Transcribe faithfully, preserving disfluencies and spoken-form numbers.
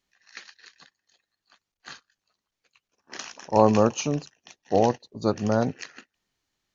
All merchants bought that man.